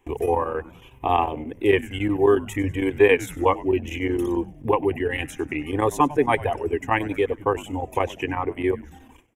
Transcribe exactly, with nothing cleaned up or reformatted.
or um, if you were to do this, what would you, what would your answer be? You know, something like that, where they're trying to get a personal question out of you.